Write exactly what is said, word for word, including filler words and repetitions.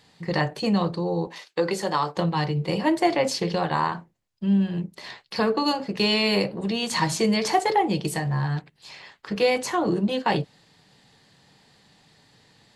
그 라틴어도 여기서 나왔던 말인데, 현재를 즐겨라. 음, 결국은 그게 우리 자신을 찾으란 얘기잖아. 그게 참 의미가